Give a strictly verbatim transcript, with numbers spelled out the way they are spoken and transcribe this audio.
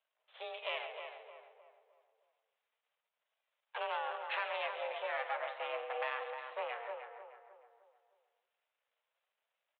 He is. I don't know how many of you here have ever seen The Masked Singer.